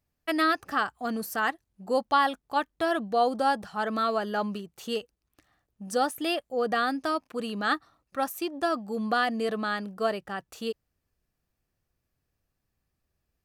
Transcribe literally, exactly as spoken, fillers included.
जगन्नाथका अनुसार गोपाल कट्टर बौद्ध धर्मावलम्बी थिए जसले ओदान्तपुरीमा प्रसिद्ध गुम्बा निर्माण गरेका थिए।